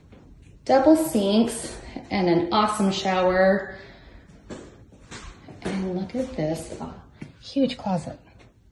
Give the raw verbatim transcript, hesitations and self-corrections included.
Double sinks and an awesome shower. And look at this, oh, huge closet.